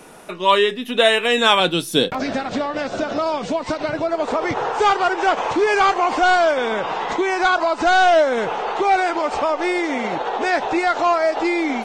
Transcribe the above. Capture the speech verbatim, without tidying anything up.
قایدی تو دقیقه نود و سه از این طرف یاران استقلال فرصت برای گل مساوی، ضربه میزنه توی دروازه، توی دروازه گل مساوی مهدی قایدی.